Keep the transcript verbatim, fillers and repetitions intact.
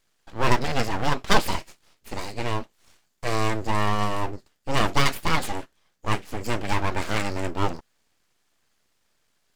what it means is a real person today, you know, and, um, you know, that statue, like, for example, that one behind him in the bottom.